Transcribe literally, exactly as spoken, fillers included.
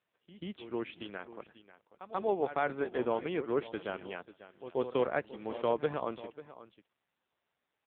هیچ رشدی نکنه. اما با فرض ادامه رشد جمعیت با سرعتی مشابه آنچه